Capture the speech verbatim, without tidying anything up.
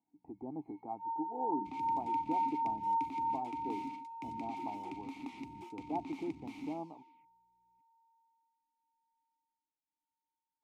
to demonstrate God's glory by justifying us by faith and not by our works. So if that's the case, then some